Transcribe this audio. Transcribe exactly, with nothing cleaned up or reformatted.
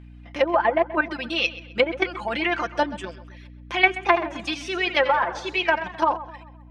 배우 알렉 볼드윈이 맨해튼 거리를 걷던 중 팔레스타인 지지 시위대와 시비가 붙어